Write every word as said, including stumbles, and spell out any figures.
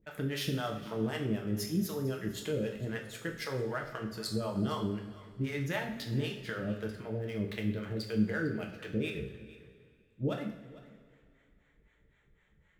definition of millennium is easily understood and its scriptural reference is well known, the exact nature of this millennial kingdom has been very much debated. What